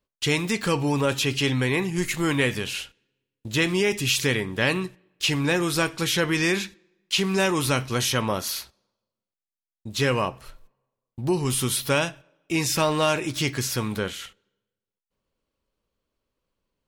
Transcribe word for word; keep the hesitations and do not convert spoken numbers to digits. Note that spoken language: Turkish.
Kendi kabuğuna çekilmenin hükmü nedir? Cemiyet işlerinden kimler uzaklaşabilir, kimler uzaklaşamaz? Cevap: bu hususta insanlar iki kısımdır.